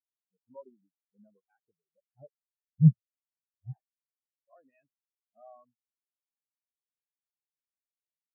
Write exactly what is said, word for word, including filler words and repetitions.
promoting the number actively. But, sorry, man. Um,